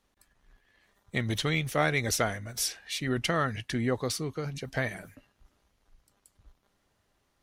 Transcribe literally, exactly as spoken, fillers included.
In between fighting assignments, she returned to Yokosuka, Japan.